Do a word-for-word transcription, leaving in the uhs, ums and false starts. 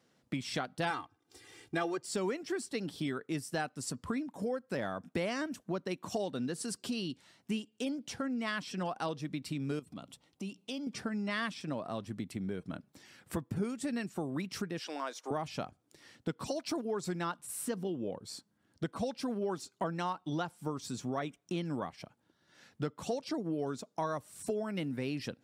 be shut down. Now, what's so interesting here is that the Supreme Court there banned what they called, and this is key, the international L G B T movement, the international L G B T movement. For Putin and for re-traditionalized Russia, the culture wars are not civil wars. The culture wars are not left versus right in Russia. The culture wars are a foreign invasion.